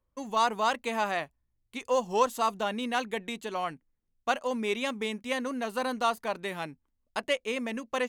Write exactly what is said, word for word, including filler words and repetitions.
ਮੈਨੂੰ ਵਾਰ ਵਾਰ ਕਿਹਾ ਹੈ ਕਿ ਉਹ ਹੋਰ ਸਾਵਧਾਨੀ ਨਾਲ ਗੱਡੀ ਚਲਾਉਣ ਪਰ ਉਹ ਮੇਰੀਆਂ ਬੇਨਤੀਆਂ ਨੂੰ ਨਜ਼ਰਅੰਦਾਜ਼ ਕਰਦੇ ਹਨ ਅਤੇ ਇਹ ਮੈਨੂੰ ਪਰੇਸ਼ਾਨ